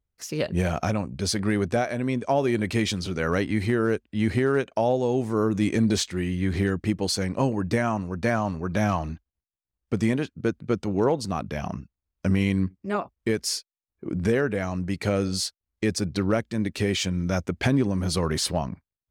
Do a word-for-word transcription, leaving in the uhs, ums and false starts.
see it. Yeah, I don't disagree with that. And I mean, all the indications are there, right? You hear it, you hear it all over the industry. You hear people saying, oh, we're down, we're down, we're down. But the but but the world's not down. I mean, no, it's they're down because it's a direct indication that the pendulum has already swung.